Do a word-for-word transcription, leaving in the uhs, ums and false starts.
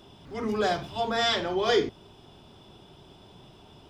กูดูแลพ่อแม่นะเว้ย